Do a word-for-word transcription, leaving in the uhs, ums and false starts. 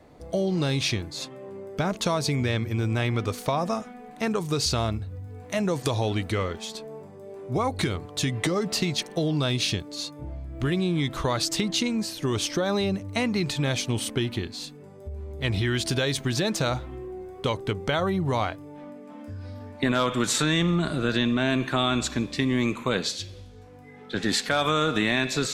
all nations, baptizing them in the name of the Father, and of the Son, and of the Holy Ghost. Welcome to Go Teach All Nations, bringing you Christ's teachings through Australian and international speakers. And here is today's presenter, Doctor Barry Wright. You know, it would seem that in mankind's continuing quest to discover the answers